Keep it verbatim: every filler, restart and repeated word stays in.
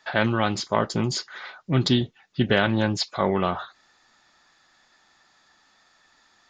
Home Run Spartans und die Hibernians Paola.